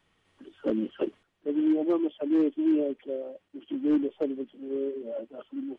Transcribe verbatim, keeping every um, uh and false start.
الثاني خلق. هذه أمام مسألة هي كمسلمين سلبة داخل